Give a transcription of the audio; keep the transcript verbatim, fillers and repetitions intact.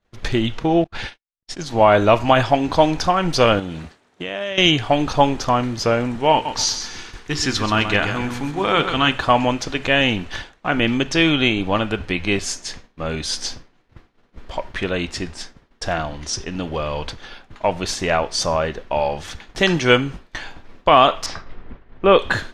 people. This is why I love my Hong Kong time zone. Yay, Hong Kong time zone rocks. This is when I get home from work and I come onto the game. I'm in Madooli, one of the biggest, most populated towns in the world. Obviously outside of Tindrum. But, look,